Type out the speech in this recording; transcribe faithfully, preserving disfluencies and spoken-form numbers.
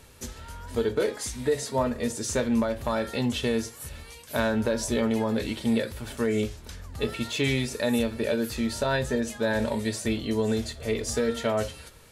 For the books, this one is the seven by five inches, and that's the only one that you can get for free. If you choose any of the other two sizes, then obviously you will need to pay a surcharge